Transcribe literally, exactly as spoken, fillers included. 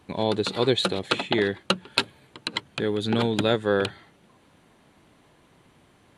all this other stuff here, there was no lever